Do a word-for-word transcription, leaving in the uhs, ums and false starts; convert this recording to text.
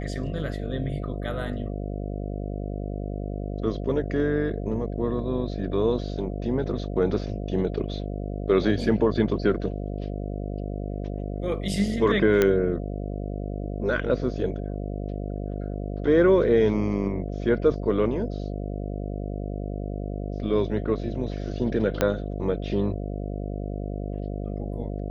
que se hunde la Ciudad de México cada año? Se supone que, no me acuerdo si dos centímetros o cuarenta centímetros. Pero sí, cien por ciento cierto. Oh, ¿y si se siente? Porque nada, no se siente. Pero en ciertas colonias, los microsismos sí se sienten acá, machín. Tampoco.